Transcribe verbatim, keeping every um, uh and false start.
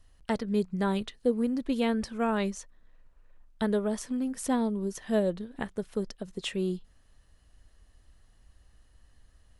At midnight the wind began to rise, and a rustling sound was heard at the foot of the tree.